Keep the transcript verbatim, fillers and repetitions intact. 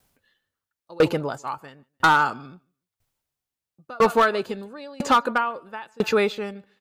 awakened less often. Um, before they can really talk about that situation,